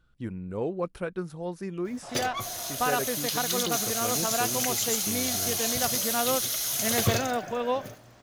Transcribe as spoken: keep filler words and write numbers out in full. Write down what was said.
You know what threatens Halsey, Luis? Para festejar con los aficionados, habrá como seis mil, siete mil aficionados en el terreno del juego.